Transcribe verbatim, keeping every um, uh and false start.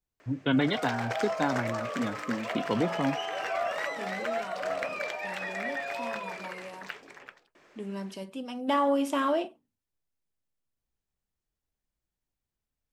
Gần đây nhất là Khuyết ra bài nào nhỉ? Chị chị có biết không? Hình như là bài mới nhất ra là bài à, đừng làm trái tim anh đau hay sao ấy.